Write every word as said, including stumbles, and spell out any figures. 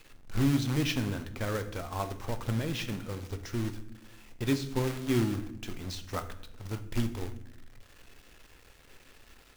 whose mission and character are the proclamation of the truth. It is for you to instruct the people.